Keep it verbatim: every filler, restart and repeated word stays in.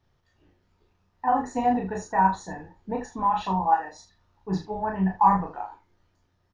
Alexander Gustafsson, mixed martial artist, was born in Arboga.